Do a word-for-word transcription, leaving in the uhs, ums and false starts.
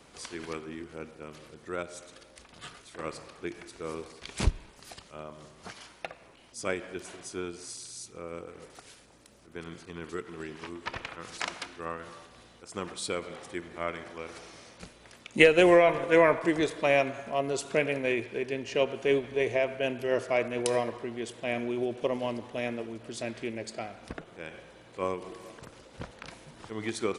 see whether you had um, addressed, as far as completeness goes, um, site distances uh, have been inadvertently removed from the current drawing. That's number seven, Stephen Harding's letter. Yeah, they were on they were on a previous plan. On this printing, they they didn't show, but they they have been verified and they were on a previous plan. We will put them on the plan that we present to you next time. Okay. So can we just go